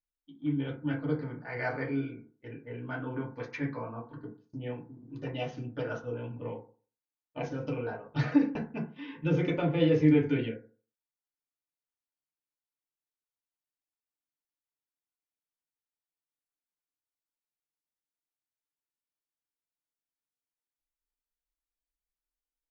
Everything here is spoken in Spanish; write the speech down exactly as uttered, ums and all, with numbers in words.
y, y me, me acuerdo que me agarré el, el, el manubrio pues chueco, ¿no? Porque pues, tenía, tenía así un pedazo de hombro hacia otro lado. No sé qué tan feo haya sido el tuyo.